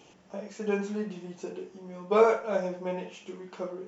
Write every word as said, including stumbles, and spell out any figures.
I accidentally deleted the email but I have managed to recover it